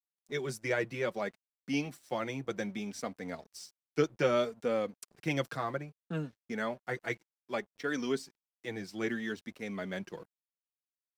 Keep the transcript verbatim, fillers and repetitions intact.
It was the idea of like being funny, but then being something else. The the the king of comedy, mm. you know, I, I like Jerry Lewis in his later years became my mentor.